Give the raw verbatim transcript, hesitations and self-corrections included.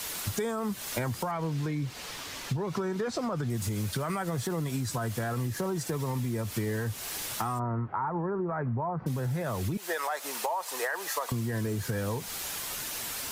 them and probably Brooklyn. There's some other good teams too. I'm not gonna shit on the East like that. I mean, Philly's still gonna be up there. Um, I really like Boston, but hell, we've been liking Boston every fucking year and they failed.